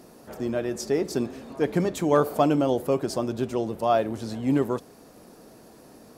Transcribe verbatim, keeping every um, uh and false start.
the United States and commit to our fundamental focus on the digital divide, which is a universal